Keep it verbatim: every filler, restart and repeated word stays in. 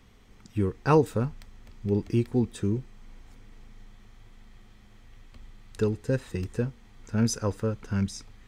your alpha will equal to delta theta times alpha times